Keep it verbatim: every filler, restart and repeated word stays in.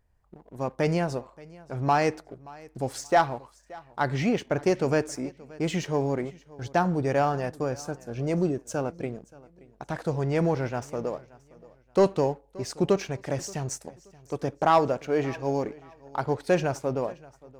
v peniazoch, v majetku, vo vzťahoch. Ak žiješ pre tieto veci, Ježiš hovorí, že tam bude reálne aj tvoje srdce, že nebude celé pri ňom. A takto ho nemôžeš nasledovať. Toto je skutočné kresťanstvo. Toto je pravda, čo Ježiš hovorí. Ak ho chceš nasledovať,